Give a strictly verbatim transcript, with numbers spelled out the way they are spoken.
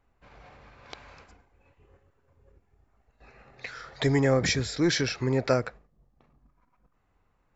Ты меня вообще слышишь? Мне так